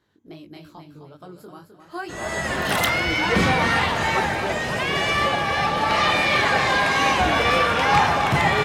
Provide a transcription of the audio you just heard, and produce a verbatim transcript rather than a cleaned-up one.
ในในคอมดูแล้วก็รู้สึกว่าเฮ้ย